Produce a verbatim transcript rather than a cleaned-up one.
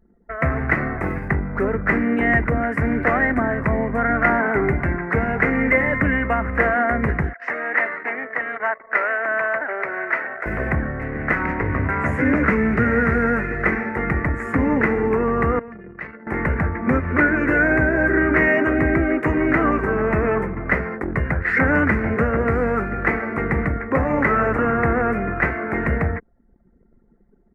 Көркіңе көзім тоймай құлпырған, көгіңде гүл бақтың, жүрекпен тіл қаттың. Сүйгіңді суым, мөп-мөлдір менің тұнығым, жанымды бауладың.